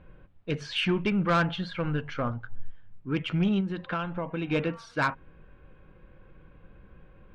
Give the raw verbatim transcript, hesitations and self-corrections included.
It's shooting branches from the trunk, which means it can't properly get its sap.